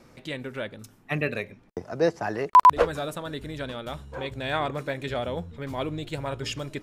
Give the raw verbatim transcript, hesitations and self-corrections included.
कि ender dragon ender dragon अबे साले देखो मैं ज्यादा सामान लेके नहीं जाने वाला, मैं एक नया आर्मर पहन के जा रहा हूँ। हमें मालूम नहीं कि हमारा दुश्मन